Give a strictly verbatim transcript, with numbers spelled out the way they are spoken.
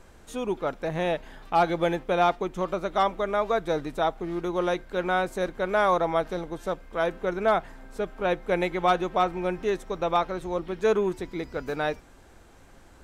शुरू करते हैं। आगे बढ़ने से पहले आपको छोटा सा काम करना होगा, जल्दी से आपको वीडियो को लाइक करना है, शेयर करना है और हमारे चैनल को सब्सक्राइब कर देना। सब्सक्राइब करने के बाद जो पास में घंटी है इसको दबाकर इस ऑल पे जरूर से क्लिक कर देना है।